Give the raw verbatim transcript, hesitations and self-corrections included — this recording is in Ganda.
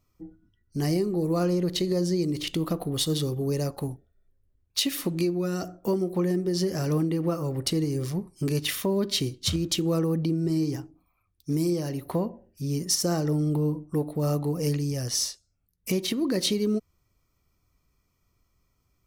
naye ng'olwaleero kigaziye ne kituuka ku busozi obuwerako. Kifugibwa omukulembeze alondebwa obutereevu ng'ekifo kye kiyitibwa Lord Mayor. Meeya aliko ye Ssaalongo Lukwago Elias. Ekibuga kirimu